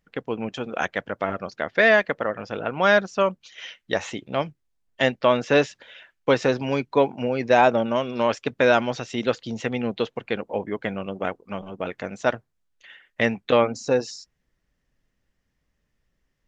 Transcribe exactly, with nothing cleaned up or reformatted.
que pues muchos hay que prepararnos café, hay que prepararnos el almuerzo y así, ¿no? Entonces, pues es muy, co- muy dado, ¿no? No es que pedamos así los quince minutos porque no- obvio que no nos va, no nos va a alcanzar. Entonces,